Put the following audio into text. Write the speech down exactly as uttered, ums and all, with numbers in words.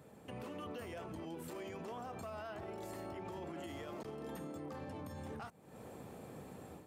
Tudo dei amor, fui um bom rapaz e morro de amor.